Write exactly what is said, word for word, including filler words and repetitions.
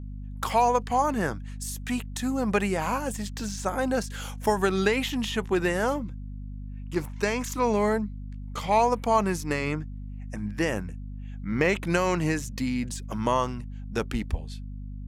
Call upon Him. Speak to Him. But He has. He's designed us for a relationship with Him. Give thanks to the Lord. Call upon His name. And then make known His deeds among the peoples.